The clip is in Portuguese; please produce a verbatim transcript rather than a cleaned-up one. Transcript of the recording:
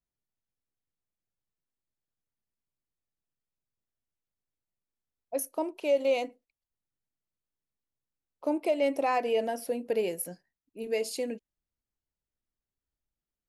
Mas como que ele, como que ele entraria na sua empresa? Investindo?